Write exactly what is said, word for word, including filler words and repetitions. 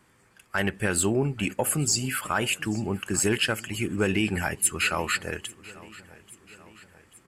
Eine Person, die offensiv Reichtum und gesellschaftliche Überlegenheit zur Schau stellt.